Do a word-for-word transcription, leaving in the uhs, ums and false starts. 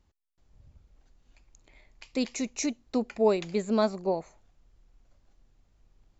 ты чуть чуть тупой без мозгов